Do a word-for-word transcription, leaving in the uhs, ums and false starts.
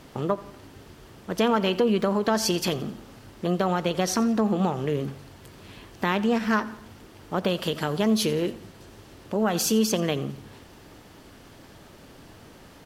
忙碌，或者我哋都遇到好多事情，令到我哋嘅心都好忙亂。但喺呢一刻，我哋祈求恩主保惠師聖靈